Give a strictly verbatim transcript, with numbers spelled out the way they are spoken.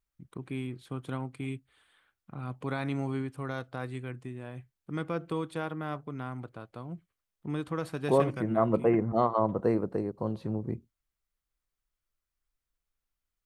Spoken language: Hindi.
क्योंकि सोच रहा हूँ कि आ, पुरानी मूवी भी थोड़ा ताजी कर दी जाए। तो मेरे पास दो चार मैं आपको नाम बताता हूँ, तो मुझे थोड़ा कौन सजेशन सी करना नाम कि बताइए, हाँ हाँ बताइए बताइए कौन सी मूवी।